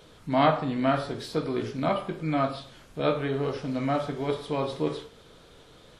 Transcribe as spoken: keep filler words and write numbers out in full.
Mārtiņa Mērsegas sadalīšana apstiprināts, par atbrīvošanu no Mērsegas ostas valdes locekļa.